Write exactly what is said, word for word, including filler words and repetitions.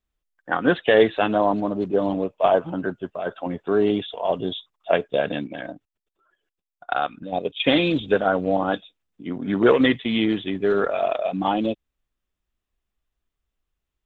Now in this case, I know I'm going to be dealing with five hundred through five twenty-three, so I'll just type that in there. Um, now the change that I want, you, you will need to use either uh, a minus